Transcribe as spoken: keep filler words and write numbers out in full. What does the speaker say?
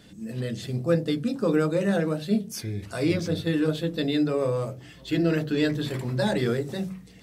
en el cincuenta y pico creo que era, algo así. Sí, ahí sí, empecé sí. yo sé, teniendo, siendo un estudiante secundario, ¿viste?